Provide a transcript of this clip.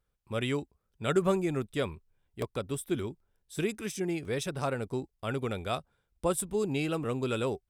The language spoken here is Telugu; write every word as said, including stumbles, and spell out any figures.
మరియు నడుభంగి నృత్యం యొక్క దుస్తులు శ్రీకృష్ణుని వేషధారణకు అనుగుణంగా పసుపు, నీలం రంగులలో.